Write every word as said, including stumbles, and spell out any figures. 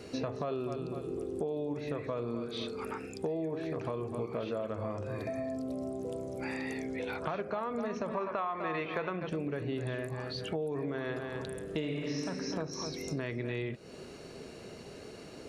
सफल और सफल और सफल होता जा रहा है। हर काम में सफलता मेरे कदम चूम रही है और मैं एक सक्सेस मैग्नेट